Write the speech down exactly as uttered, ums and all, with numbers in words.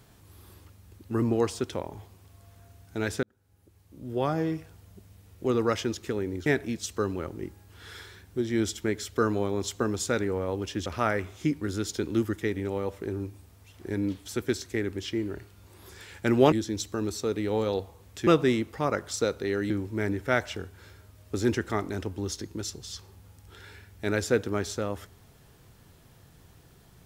remorse at all. And I said, why were the Russians killing these? You can't eat sperm whale meat. It was used to make sperm oil and spermaceti oil, which is a high heat-resistant lubricating oil in, in sophisticated machinery. And one using spermaceti oil to one of the products that they are you manufacture was intercontinental ballistic missiles. And I said to myself,